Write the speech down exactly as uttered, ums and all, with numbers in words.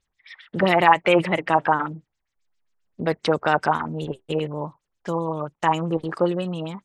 घर आते घर का काम, बच्चों का काम ये वो, तो टाइम बिल्कुल भी नहीं है।